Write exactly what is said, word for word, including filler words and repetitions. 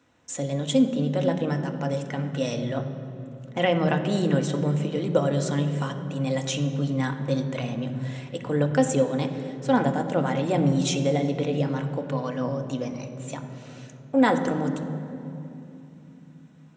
Selle Innocentini per la prima tappa del Campiello. Remo Rapino e il suo buon figlio Liborio sono infatti nella cinquina del premio e con l'occasione sono andata a trovare gli amici della libreria Marco Polo di Venezia. Un altro motivo